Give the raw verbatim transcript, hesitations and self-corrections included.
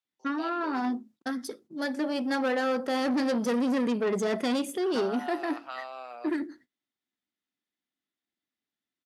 हाँ, अच्छा मतलब इतना बड़ा होता है मतलब जल्दी-जल्दी बढ़ जाता है इसलिए? हाँ, हाँ।